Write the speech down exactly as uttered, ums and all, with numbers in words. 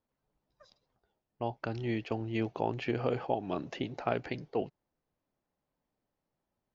落緊雨仲要趕住去何文田太平道